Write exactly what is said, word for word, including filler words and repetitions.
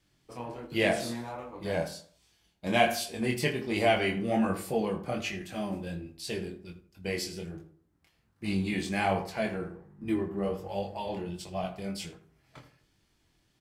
That's all they're yes. made out of? Okay. Yes. And that's and they typically have a warmer, fuller, punchier tone than, say, the, the, the bases that are being used now with tighter, newer growth alder that's a lot denser.